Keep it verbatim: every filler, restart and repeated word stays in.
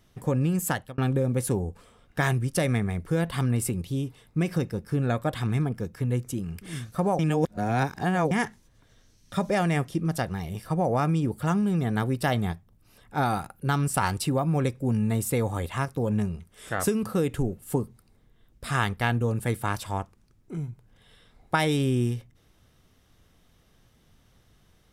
คนนิ่งสัตว์กำลังเดินไปสู่การวิจัยใหม่ๆเพื่อทำในสิ่งที่ไม่เคยเกิดขึ้นแล้วก็ทำให้มันเกิดขึ้นได้จริงเขาบอกโน้ตแล้วเราเนี่ยเขาไปเอาแนวคิดมาจากไหนเขาบอกว่ามีอยู่ครั้งหนึ่งเนี่ยนักวิจัยเนี่ยนำสารชีวโมเลกุลในเซลล์หอยทากตัวหนึ่งซึ่งเคยถูกฝึกผ่านการโดนไฟฟ้าช็อตไป